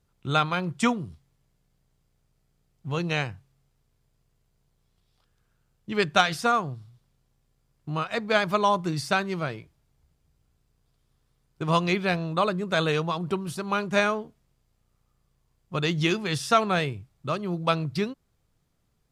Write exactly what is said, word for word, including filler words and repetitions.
làm ăn chung với Nga. Như vậy tại sao mà ép bê i phải lo từ xa như vậy? Thì họ nghĩ rằng đó là những tài liệu mà ông Trump sẽ mang theo và để giữ về sau này. Đó như một bằng chứng